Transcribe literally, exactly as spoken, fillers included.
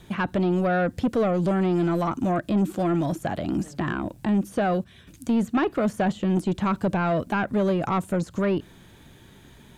happening where people are learning in a lot more informal settings now. And so these micro sessions you talk about, that really offers great